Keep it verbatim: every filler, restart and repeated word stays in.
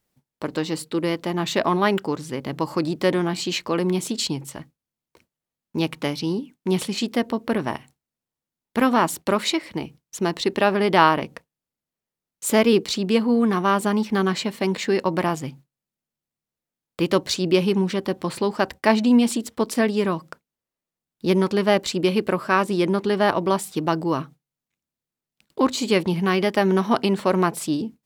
protože studujete naše online kurzy nebo chodíte do naší školy Měsíčnice. Někteří mě slyšíte poprvé. Pro vás, pro všechny, jsme připravili dárek. Sérii příběhů navázaných na naše feng shui obrazy. Tyto příběhy můžete poslouchat každý měsíc po celý rok. Jednotlivé příběhy prochází jednotlivé oblasti Bagua. Určitě v nich najdete mnoho informací,